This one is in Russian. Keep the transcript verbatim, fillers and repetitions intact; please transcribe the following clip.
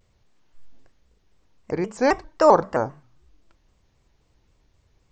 рецепт торта